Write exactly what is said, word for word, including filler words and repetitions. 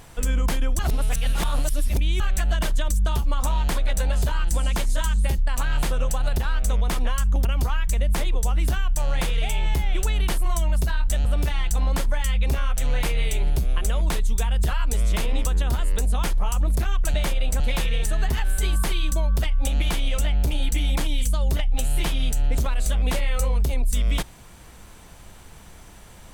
A little bit of what? My second arm, listen to me. I got that jump start my heart quicker than a shock when I get shocked at the hospital by the doctor. When I'm not cool, when I'm rocking the table while he's operating. Hey. You waited this long to stop, then cause I'm back. I'm on the rag and ovulating. I know that you got a job, Miss Cheney, but your husband's heart problems complicating, complicating. So the F C C won't let me be, or let me be me, so let me see. They try to shut me down on M T V.